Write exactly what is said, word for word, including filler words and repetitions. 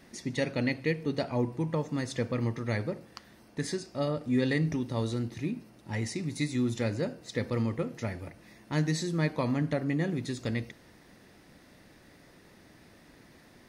which are connected to the output of my stepper motor driver. This is a U L N two thousand three I C which is used as a stepper motor driver, and this is my common terminal which is connected.